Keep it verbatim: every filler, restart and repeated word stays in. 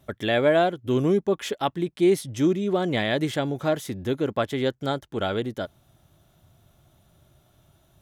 खटल्या वेळार, दोनूय पक्ष आपली केस ज्युरी वा न्यायाधीशामुखार सिध्द करपाचे यत्नांत पुरावे दितात.